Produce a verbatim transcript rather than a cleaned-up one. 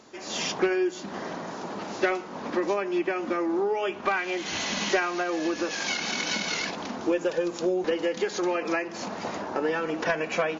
Screws, don't, providing you don't go right banging down there with the with the hoof wall. They're just the right length and they only penetrate